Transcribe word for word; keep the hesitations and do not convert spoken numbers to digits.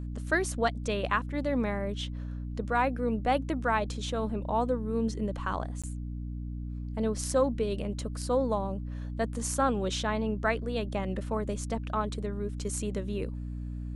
The first wet day after their marriage, the bridegroom begged the bride to show him all the rooms in the palace. And it was so big and took so long that the sun was shining brightly again before they stepped onto the roof to see the view.